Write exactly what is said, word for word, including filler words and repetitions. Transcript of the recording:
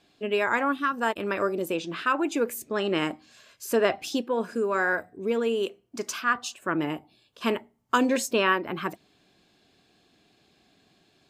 I don't have that in my organization. How would you explain it so that people who are really detached from it can understand and have